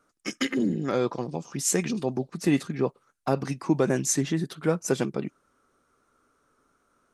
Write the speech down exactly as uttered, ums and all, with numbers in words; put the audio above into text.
Euh, quand j'entends fruits secs, j'entends beaucoup, tu sais, les trucs genre abricots, bananes séchées, ces trucs-là. Ça, j'aime pas du tout.